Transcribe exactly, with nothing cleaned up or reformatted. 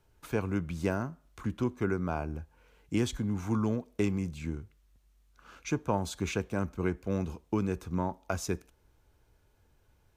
faire le bien plutôt que le mal? Et est-ce que nous voulons aimer Dieu? Je pense que chacun peut répondre honnêtement à cette question.